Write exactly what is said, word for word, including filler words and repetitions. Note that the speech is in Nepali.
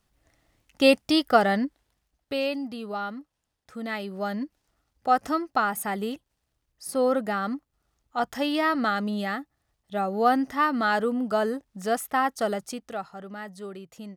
केट्टीकरण, पेन डिवाम, थुनाइवन, पथमपासाली, सोरगाम, अथैया मामिया र वन्धा मारुमगल जस्ता चलचित्रहरूमा जोडी थिइन्।